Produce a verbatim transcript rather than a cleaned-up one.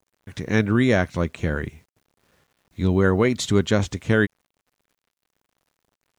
and react like carry. You'll wear weights to adjust to carry